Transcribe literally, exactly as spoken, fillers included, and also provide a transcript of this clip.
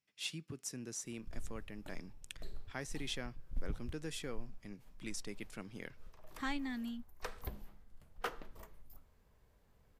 She puts in the same effort and time. Hi Sirisha, welcome to the show and please take it from here. Hi Nani.